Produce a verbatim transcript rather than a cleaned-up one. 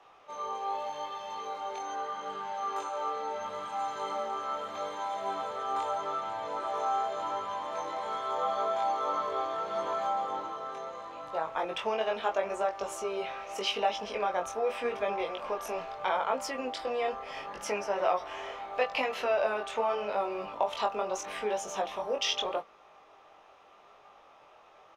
Ja, eine Turnerin hat dann gesagt, dass sie sich vielleicht nicht immer ganz wohl fühlt, wenn wir in kurzen äh, Anzügen trainieren, beziehungsweise auch Wettkämpfe äh, turnen. Ähm, oft hat man das Gefühl, dass es halt verrutscht oder